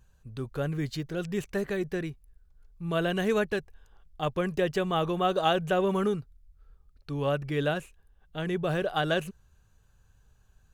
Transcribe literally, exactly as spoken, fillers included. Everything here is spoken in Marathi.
दुकान विचित्रच दिसतंय काहीतरी. मला नाही वाटत आपण त्याच्या मागोमाग आत जावं म्हणून. तू आत गेलास आणि बाहेर आलाच